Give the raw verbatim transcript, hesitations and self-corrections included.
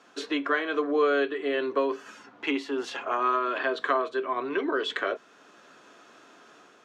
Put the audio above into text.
The grain of the wood in both pieces uh, has caused it on numerous cuts.